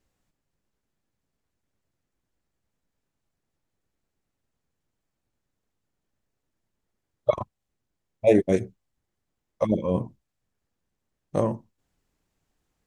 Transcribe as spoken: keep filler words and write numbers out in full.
اه، ايوه ايوه. اه اه اه.